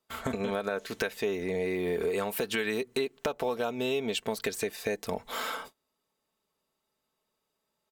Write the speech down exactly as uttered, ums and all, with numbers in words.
Voilà, tout à fait. Et, et en fait, je l'ai pas programmée, mais je pense qu'elle s'est faite en